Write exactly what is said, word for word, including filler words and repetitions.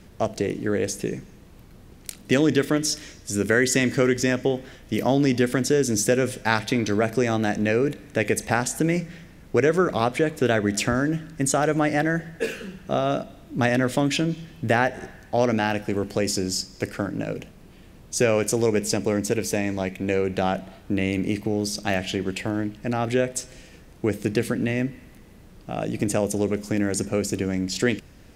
update your A S T. The only difference, this is the very same code example, the only difference is instead of acting directly on that node that gets passed to me, whatever object that I return inside of my enter, uh, my enter function, that automatically replaces the current node. So it's a little bit simpler. Instead of saying like node.name equals, I actually return an object with the different name. Uh, you can tell it's a little bit cleaner as opposed to doing string.